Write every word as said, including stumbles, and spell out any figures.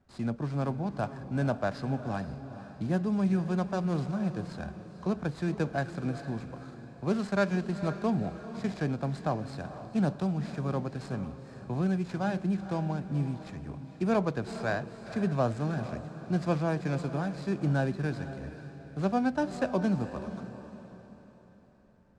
І напружена робота не на першому плані. Я думаю, ви напевно знаєте це, коли працюєте в екстрених службах. Ви зосереджуєтесь на тому, що щойно там сталося, і на тому, що ви робите самі. Ви не відчуваєте ні втоми, ні відчаю. І ви робите все, що від вас залежить, незважаючи на ситуацію і навіть ризики. Запам'ятався один випадок.